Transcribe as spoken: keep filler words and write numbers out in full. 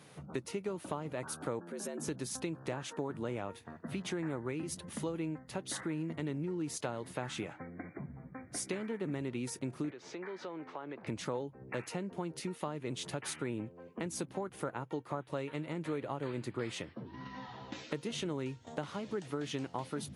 The Tigo five X Pro presents a distinct dashboard layout, featuring a raised, floating, touchscreen and a newly styled fascia. Standard amenities include a single-zone climate control, a ten point two five inch touchscreen, and support for Apple CarPlay and Android Auto integration. Additionally, the hybrid version offers